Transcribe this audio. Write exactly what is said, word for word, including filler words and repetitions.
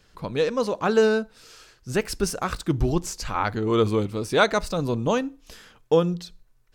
kommen. Ja, immer so alle sechs bis acht Geburtstage oder so etwas. Ja, gab es dann so einen neuen. Und